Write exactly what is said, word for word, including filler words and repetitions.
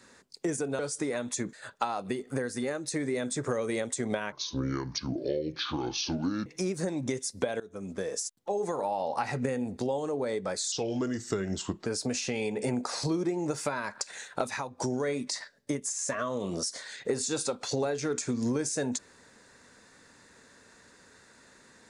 is another, just the M two. Uh, the, there's the M two, the M two Pro, the M two Max, and the M two Ultra, so it even gets better than this. Overall, I have been blown away by so many things with this machine, including the fact of how great it sounds. It's just a pleasure to listen to.